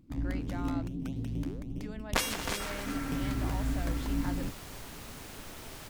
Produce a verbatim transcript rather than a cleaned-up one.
great job doing what she's doing, and also she has a